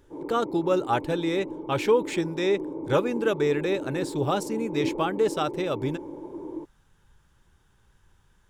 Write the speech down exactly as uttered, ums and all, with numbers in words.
અલકા કુબલ આઠલ્યે, અશોક શિંદે, રવિન્દ્ર બેર્ડે અને સુહાસિની દેશપાંડે સાથે અભિનય